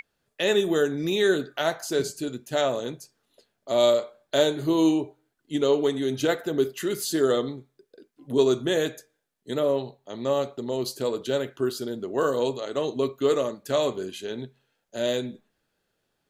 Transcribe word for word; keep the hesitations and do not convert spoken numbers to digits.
anywhere near access to the talent, uh, and who, you know, when you inject them with truth serum, will admit, you know, I'm not the most telegenic person in the world. I don't look good on television. And